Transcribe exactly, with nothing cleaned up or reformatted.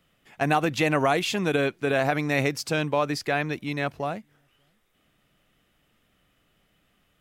another generation that are that are having their heads turned by this game that you now play?